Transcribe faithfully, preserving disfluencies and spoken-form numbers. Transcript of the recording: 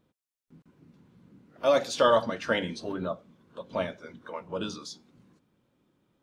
I like to start off my trainings holding up a plant and going, what is this?